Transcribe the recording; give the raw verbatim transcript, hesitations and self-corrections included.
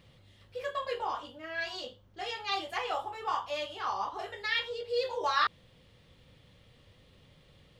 พี่ก็ต้องไปบอกอีกไงแล้วยังไงหรือจะให้โยเขาไปบอกเองนี่หรอเฮ้ยมันหน้าที่พี่ปะวะ